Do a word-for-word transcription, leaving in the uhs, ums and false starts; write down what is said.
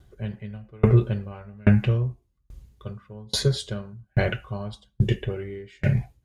An inoperable environmental control system had caused deterioration.